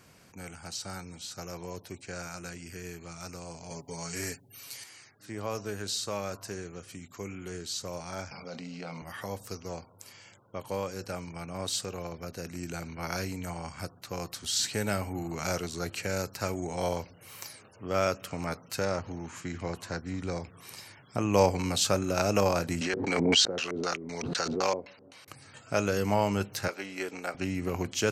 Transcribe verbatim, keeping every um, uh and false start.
الحسن صلواتک علیه و علی آبائه فی هذه الساعة و فی کل ساعة ولیا و حافظا و قائدا و ناصرا و دلیلا و عینا حتی تسکنه ارضک طوعا و تمتعه فیها طویلا. اللهم صل علی علی بن موسی الرضا المرتضی الامام التقی النقی و حجت